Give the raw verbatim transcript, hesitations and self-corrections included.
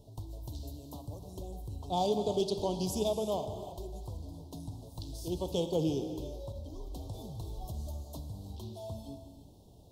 Ah, je moet een beetje conditie hebben nog. Even kijken hier.